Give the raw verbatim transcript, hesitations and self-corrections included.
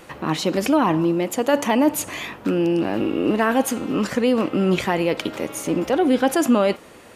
არ შემეძლო, არ მიმეცა და თანაც რაღაც მხრივ მიხარია კიდეც, იმიტომ რომ ვიღაცას მოე